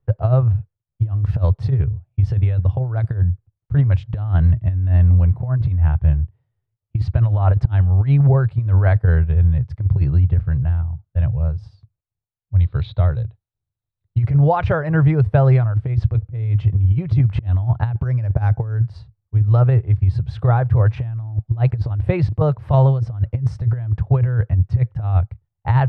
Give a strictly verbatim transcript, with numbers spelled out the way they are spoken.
of Young Fell two. He said he had the whole record pretty much done, and then when quarantine happened, he spent a lot of time reworking the record, and it's completely different now than it was when he first started. You can watch our interview with Felly on our Facebook page and YouTube channel at Bringing It Backwards. We'd love it if you subscribe to our channel, like us on Facebook, follow us on Instagram, Twitter, and TikTok at